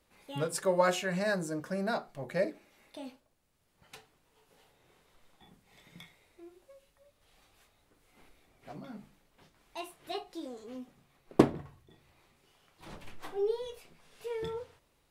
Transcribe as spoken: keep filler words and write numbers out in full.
Yeah. Let's go wash your hands and clean up, okay? Okay. Come on. It's sticking. We need to